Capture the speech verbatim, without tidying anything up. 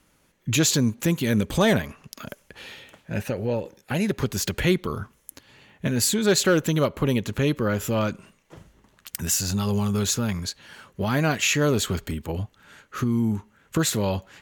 just in thinking in the planning, I thought, well, I need to put this to paper. And as soon as I started thinking about putting it to paper, I thought, this is another one of those things. Why not share this with people who, first of all,